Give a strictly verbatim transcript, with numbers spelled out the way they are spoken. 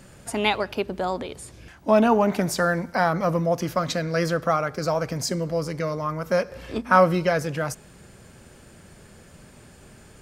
and network capabilities. Well, I know one concern um, of a multifunction laser product is all the consumables that go along with it. Mm-hmm. How have you guys addressed